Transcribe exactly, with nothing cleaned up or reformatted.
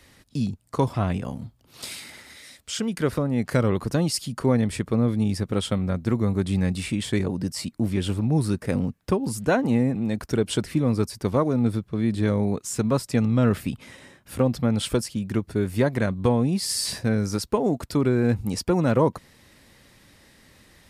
i kochają. Przy mikrofonie Karol Kotański, kłaniam się ponownie i zapraszam na drugą godzinę dzisiejszej audycji Uwierz w muzykę. To zdanie, które przed chwilą zacytowałem, wypowiedział Sebastian Murphy, frontman szwedzkiej grupy Viagra Boys, zespołu, który niespełna rok